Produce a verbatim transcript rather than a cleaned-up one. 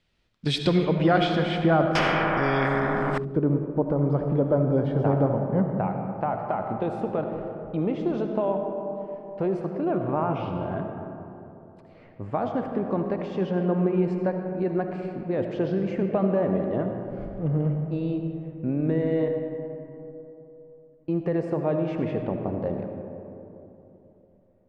Gdyż to mi objaśnia świat, w którym potem za chwilę będę się tak, znajdował, nie? Tak, tak, tak. I to jest super. I myślę, że to, to jest o tyle ważne, ważne w tym kontekście, że no my jest tak jednak, wiesz, przeżyliśmy pandemię, nie? Mhm. I my interesowaliśmy się tą pandemią.